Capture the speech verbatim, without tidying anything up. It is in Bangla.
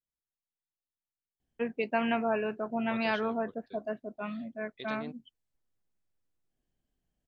পেতাম না ভালো, তখন আমি কথা আরো হয়তো সত্যি। সাঁতার হতাম, এটা একটা। এটা কিন্তু